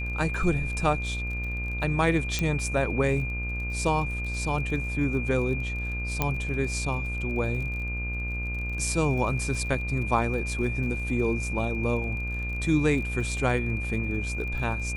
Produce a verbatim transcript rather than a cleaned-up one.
I could have touched. I might have chanced that way. Soft, sauntered through the village, sauntered a soft way. So unsuspecting violets within the fields lie low, too late for striving fingers that passed